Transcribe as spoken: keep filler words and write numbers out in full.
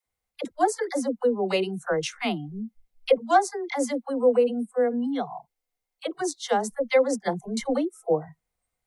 It wasn't as if we were waiting for a train. It wasn't as if we were waiting for a meal. It was just that there was nothing to wait for.